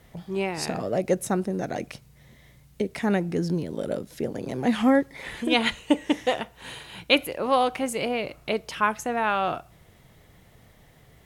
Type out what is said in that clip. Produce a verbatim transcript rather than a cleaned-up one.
Yeah. So, like, it's something that, like, it kind of gives me a little feeling in my heart. Yeah. It's, well, because it, it talks about